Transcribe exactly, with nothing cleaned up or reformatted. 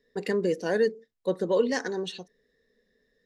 ما كان بيتعرض كنت باقول لأ أنا مش هات